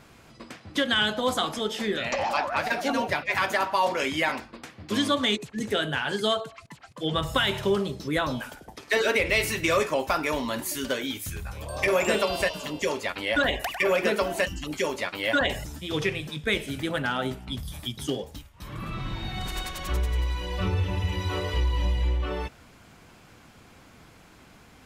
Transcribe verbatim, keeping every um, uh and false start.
就拿了多少做去了，好好像金钟奖被他家包了一样。不是说没资格拿，是说我们拜托你不要拿，就有点类似留一口饭给我们吃的意思啦。给我一个终身成就奖也好，对，给我一个终身成就奖也好。对，你我觉得你一辈子一定会拿到一一一座。